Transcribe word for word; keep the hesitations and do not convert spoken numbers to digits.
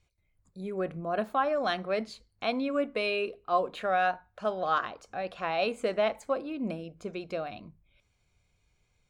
You would modify your language and you would be ultra polite, okay? So that's what you need to be doing.